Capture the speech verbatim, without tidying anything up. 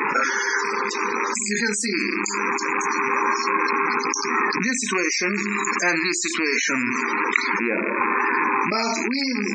You can see this situation and this situation here. But we